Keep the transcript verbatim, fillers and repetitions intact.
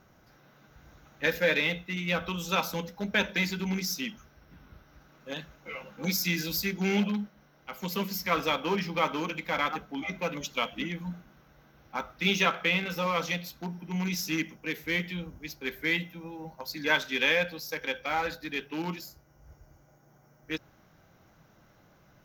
referente a todos os assuntos de competência do município. Né? O inciso segundo, a função fiscalizadora e julgadora de caráter político-administrativo atinge apenas aos agentes públicos do município, prefeito, vice-prefeito, auxiliares diretos, secretários, diretores,